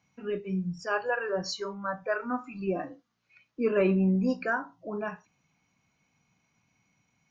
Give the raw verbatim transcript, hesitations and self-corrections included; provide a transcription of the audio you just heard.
repensar la relación materno-filial y reivindica una